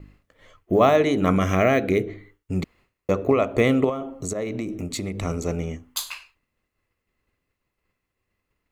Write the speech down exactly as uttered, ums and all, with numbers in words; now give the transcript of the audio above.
Wali na maharage ndio vyakula pendwa zaidi nchini Tanzania.